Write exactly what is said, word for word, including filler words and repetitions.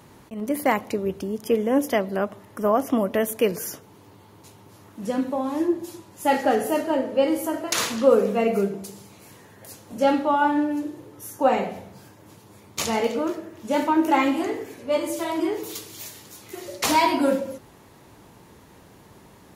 In this activity, children develop gross motor skills. Jump on circle. Circle. Where is circle? Good. Very good. Jump on square. Very good. Jump on triangle. Where is triangle? Very good.